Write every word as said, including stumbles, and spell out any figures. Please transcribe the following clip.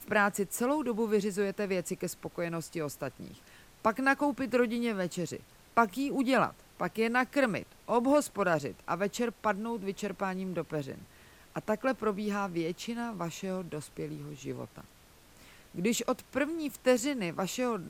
V práci celou dobu vyřizujete věci ke spokojenosti ostatních. Pak nakoupit rodině večeři, pak ji udělat, pak je nakrmit, obhospodařit a večer padnout vyčerpáním do peřin. A takhle probíhá většina vašeho dospělého života. Když od první vteřiny vašeho